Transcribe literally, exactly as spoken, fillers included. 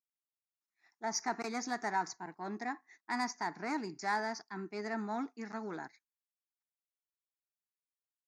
Les capelles laterals, per contra, han estat realitzades en pedra molt irregular.